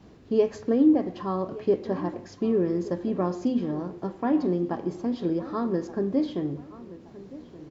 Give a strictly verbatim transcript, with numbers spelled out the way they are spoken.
He explained that the child appeared to have experienced a febrile seizure, a frightening but essentially harmless condition.